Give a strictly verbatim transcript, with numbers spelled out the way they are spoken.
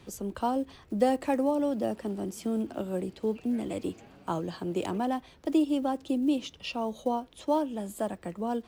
سم کال د کډوالو د کنونسیون غړیتوب نه لري او له همدې امله په دې هیواد کې میشت شاوخوا څوارلس زره کډوال